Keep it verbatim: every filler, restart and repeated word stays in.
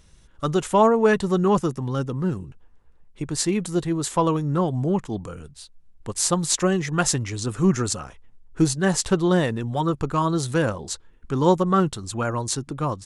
and that far away to the north of them lay the moon, he perceived that he was following no mortal birds, but some strange messengers of Hoodrasai, whose nest had lain in one of Pegana's vales, below the mountains whereon sit the gods.